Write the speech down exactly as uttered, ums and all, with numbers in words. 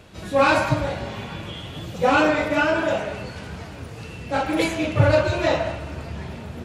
स्वास्थ्य में, ज्ञान विज्ञान में, तकनीक की प्रगति में